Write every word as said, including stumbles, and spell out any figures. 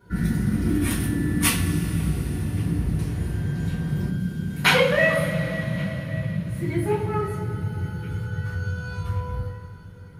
C'est les empreintes.